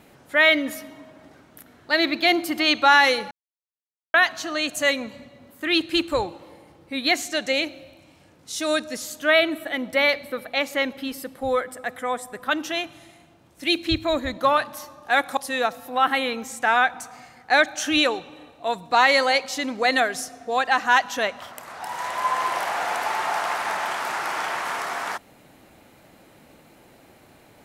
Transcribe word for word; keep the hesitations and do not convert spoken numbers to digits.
Friends, let me begin today by congratulating three people who yesterday showed the strength and depth of S N P support across the country. Three people who got our call to a flying start, our trio of by-election winners. What a hat-trick.